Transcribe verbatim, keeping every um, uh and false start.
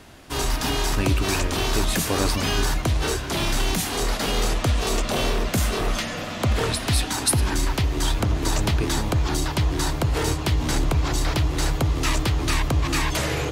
На ютубе это все по-разному будет. Просто все поставим. Все, опять.